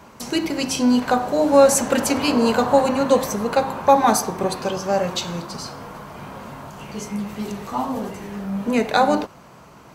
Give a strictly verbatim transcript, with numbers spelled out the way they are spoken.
Не испытываете никакого сопротивления, никакого неудобства. Вы как по маслу просто разворачиваетесь. То есть не перекалывать? Нет, а вот